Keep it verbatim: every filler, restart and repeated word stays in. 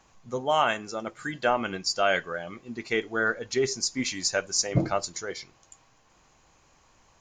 The lines on a predominance diagram indicate where adjacent species have the same concentration.